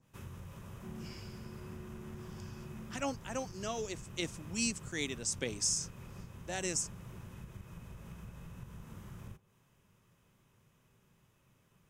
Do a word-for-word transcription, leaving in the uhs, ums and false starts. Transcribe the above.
I don't, I don't know if, if we've created a space that is